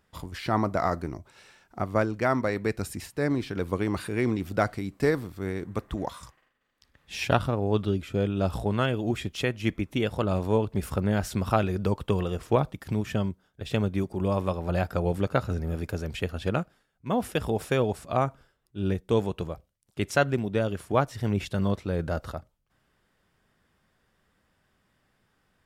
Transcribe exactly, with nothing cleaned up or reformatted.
ושם דאגנו. אבל גם בהיבט הסיסטמי של איברים אחרים נבדק היטב ובטוח. שחר רודריג שואל, לאחרונה הראו שצ'אט ג'י פי טי יכול לעבור את מבחני ההסמכה לדוקטור לרפואה, תקנו שם, לשם הדיוק הוא לא עבר, אבל היה קרוב לכך, אז אני מביא כזה המשך לשאלה. מה הופך רופא או רופאה לטוב או טובה? כיצד לימודי הרפואה צריכים להשתנות לדעתך?